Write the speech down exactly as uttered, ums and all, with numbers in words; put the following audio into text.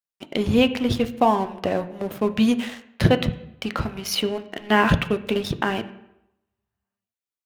Jegliche Form der Homophobie tritt die Kommission nachdrücklich ein.